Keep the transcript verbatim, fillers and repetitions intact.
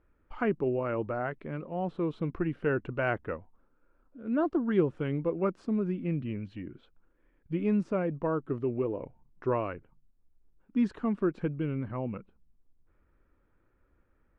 pipe a while back, and also some pretty fair tobacco. Not the real thing, but what some of the Indians use. The inside bark of the willow, dried. These comforts had been in the helmet.